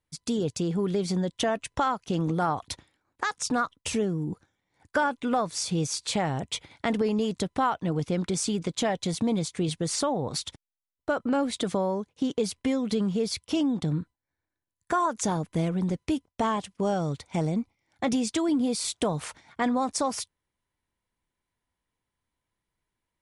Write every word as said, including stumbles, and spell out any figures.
deity who lives in the church parking lot. That's not true. God loves his church, and we need to partner with him to see the church's ministries resourced. But most of all, he is building his kingdom. God's out there in the big bad world, Helen, and he's doing his stuff and wants us